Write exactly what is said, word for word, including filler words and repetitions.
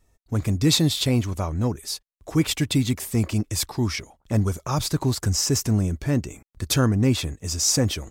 When conditions change without notice, quick strategic thinking is crucial. And with obstacles consistently impending, determination is essential.